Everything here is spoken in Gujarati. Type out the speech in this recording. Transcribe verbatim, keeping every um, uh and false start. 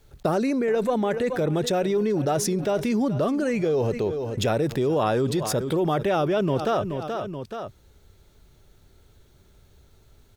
તાલીમ મેળવવા માટે કર્મચારીઓની ઉદાસીનતાથી હું દંગ રહી ગયો હતો જ્યારે તેઓ આયોજિત સત્રો માટે આવ્યા નહોતા.